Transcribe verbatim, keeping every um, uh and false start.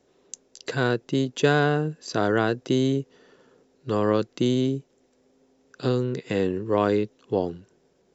Khatijah Surattee Norothy Ng and Ron Wong